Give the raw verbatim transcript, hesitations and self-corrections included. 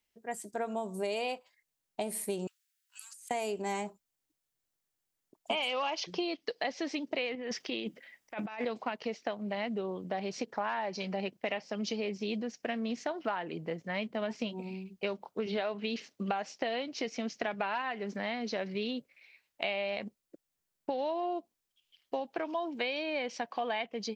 para se promover, enfim, não sei, né? É, eu acho que essas empresas que trabalham com a questão, né, do, da reciclagem, da recuperação de resíduos, para mim são válidas, né? Então, assim, hum. eu já ouvi bastante, assim, os trabalhos, né? Já vi é, por, por promover essa coleta de